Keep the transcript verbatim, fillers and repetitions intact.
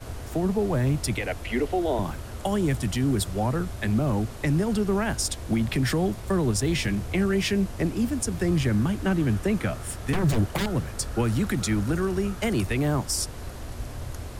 Affordable way to get a beautiful lawn. All you have to do is water and mow, and they'll do the rest. Weed control, fertilization, aeration, and even some things you might not even think of. They'll do all of it, while you could do literally anything else.